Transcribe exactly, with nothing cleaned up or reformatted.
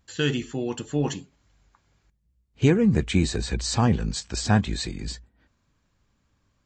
thirty-four to forty. Hearing that Jesus had silenced the Sadducees,